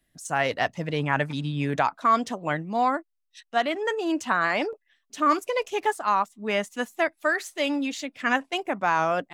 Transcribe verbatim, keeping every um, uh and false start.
website at pivoting out of e d u dot com to learn more. But in the meantime, Tom's going to kick us off with the thir- first thing you should kind of think about